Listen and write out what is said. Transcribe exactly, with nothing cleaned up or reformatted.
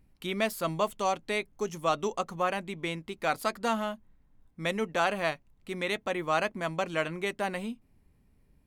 ਕੀ ਮੈਂ ਸੰਭਵ ਤੌਰ 'ਤੇ ਕੁੱਝ ਵਾਧੂ ਅਖ਼ਬਾਰਾਂ ਦੀ ਬੇਨਤੀ ਕਰ ਸਕਦਾ ਹਾਂ? ਮੈਨੂੰ ਡਰ ਹੈ ਕਿ ਮੇਰੇ ਪਰਿਵਾਰਕ ਮੈਂਬਰ ਲੜਨਗੇ ਤਾਂ ਨਹੀਂ।